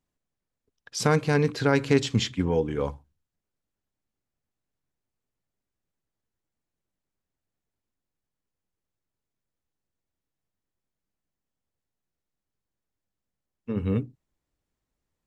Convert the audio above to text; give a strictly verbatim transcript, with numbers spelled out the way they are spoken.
Sanki hani try catch'miş gibi oluyor. Hı hı.